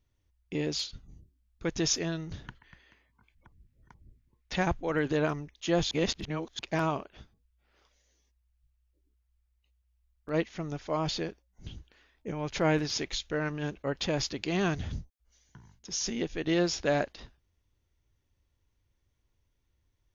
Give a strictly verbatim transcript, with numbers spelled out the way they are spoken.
is put this in tap water that I'm just getting notes out right from the faucet. And we'll try this experiment or test again to see if it is that